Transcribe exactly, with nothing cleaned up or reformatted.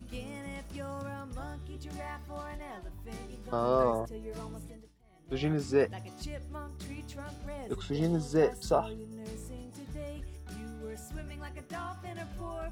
اه اكسجين الذئب. اكسجين الذئب صح.